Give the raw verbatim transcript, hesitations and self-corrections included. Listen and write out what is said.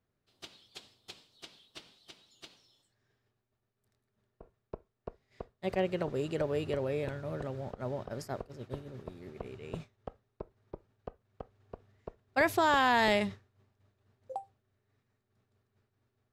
I gotta get away, get away, get away. I don't know what I won't, I won't ever stop because I gotta get away every day, day. Butterfly!